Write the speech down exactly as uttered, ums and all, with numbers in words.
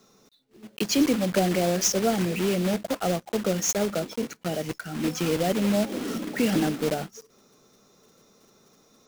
Ikindi muganga yabasobanuriye ni uko abakobwa basabwa kwitwararika mu gihe barimo kwihanagura